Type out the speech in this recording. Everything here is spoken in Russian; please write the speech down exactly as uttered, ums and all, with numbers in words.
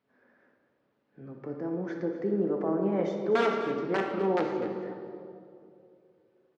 Ну, потому что ты не выполняешь то, что тебя просят.